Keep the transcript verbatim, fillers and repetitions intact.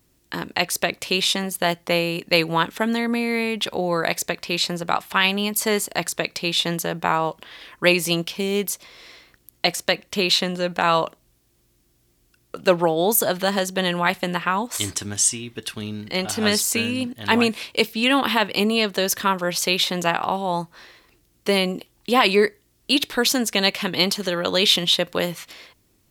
um, expectations that they, they want from their marriage, or expectations about finances, expectations about raising kids, expectations about the roles of the husband and wife in the house. Intimacy between intimacy. And I wife. mean, if you don't have any of those conversations at all, then yeah, you're each person's going to come into the relationship with